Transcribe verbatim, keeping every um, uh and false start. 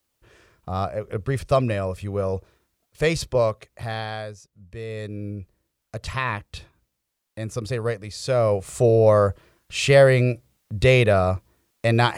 uh, a, a brief thumbnail, if you will. Facebook has been attacked, and some say rightly so, for sharing data and not